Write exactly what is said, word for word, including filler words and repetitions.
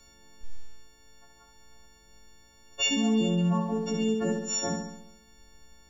Не могу двигаться.